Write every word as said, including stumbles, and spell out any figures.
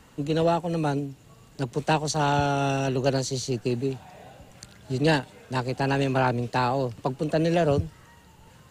Yung ginawa ko naman, nagpunta ako sa lugar ng C C T V. Yun nga, nakita namin maraming tao. Pagpunta nila ron,